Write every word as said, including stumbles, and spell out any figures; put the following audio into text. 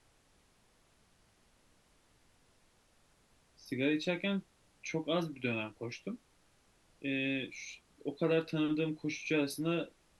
Sigara içerken çok az bir dönem koştum. Ee, ş- o kadar tanıdığım koşucu arasında